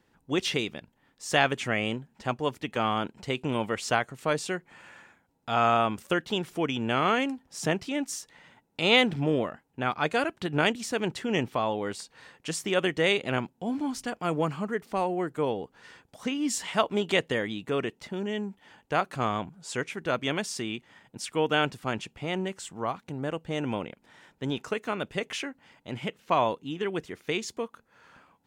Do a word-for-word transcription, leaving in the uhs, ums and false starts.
Witch Haven, Savage Reign, Temple of Dagon, taking over Sacrificer, um, thirteen forty-nine, Sentience, and more. Now, I got up to ninety-seven tune-in followers just the other day, and I'm almost at my one hundred follower goal. Please help me get there. You go to tune in dot com, search for W M S C, and scroll down to find Japan Nick's Rock and Metal Pandemonium. Then you click on the picture and hit follow either with your Facebook